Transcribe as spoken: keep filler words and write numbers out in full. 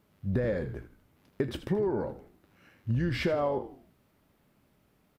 dead. It's plural. You shall